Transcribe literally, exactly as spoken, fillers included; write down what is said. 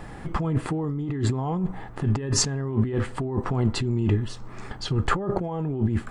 eight point four meters long, the dead center will be at four point two meters. So torque one will be